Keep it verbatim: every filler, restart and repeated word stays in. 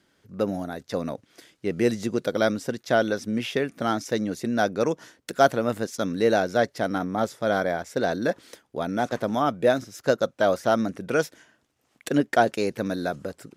በመሆናቸው ነው። የቤልጂኩ ጠቅላይ ሚኒስትር ቻርልስ ሚሼል ትናንት ሰኞ ሲናገሩ ጥቃት ለመፈጸም ሌላ ዛቻና ማስፈራሪያ ስላለ ዋና ከተማዋ ቢያንስ እስከ ቀጣዩ ሳምንት ድረስ ጥንቃቄ የተመላበት